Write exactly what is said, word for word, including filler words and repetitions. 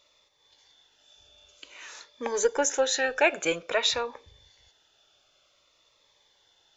музыку слушаю, как день прошел.